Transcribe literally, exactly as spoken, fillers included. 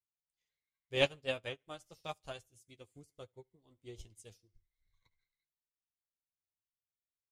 Während der Weltmeisterschaft heißt es wieder Fußball gucken und Bierchen zischen.